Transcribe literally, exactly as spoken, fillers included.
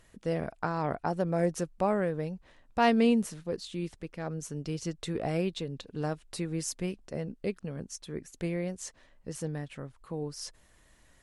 There are other modes of borrowing, by means of which youth becomes indebted to age and love to respect and ignorance to experience is a matter of course.